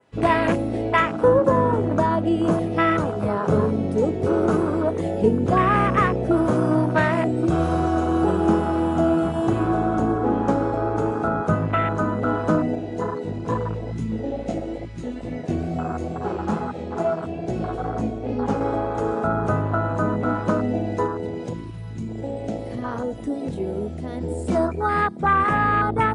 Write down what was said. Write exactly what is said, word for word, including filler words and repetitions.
Dan tak ku berbagi hanya untukku hingga aku mati. Kau tunjukkan semua pada